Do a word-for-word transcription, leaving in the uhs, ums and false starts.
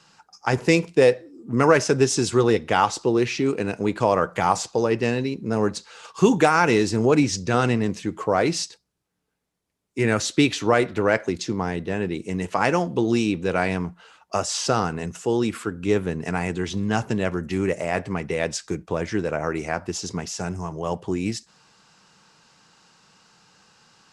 I think that, remember I said this is really a gospel issue, and we call it our gospel identity. In other words, who God is and what he's done in and through Christ, you know, speaks right directly to my identity. And if I don't believe that I am a son and fully forgiven, and I there's nothing to ever do to add to my dad's good pleasure that I already have, this is my son who I'm well pleased.